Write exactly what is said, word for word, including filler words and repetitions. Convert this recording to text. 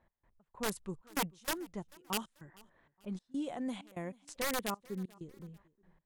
Of course, Bukur jumped at the offer, and he and the hare started off immediately.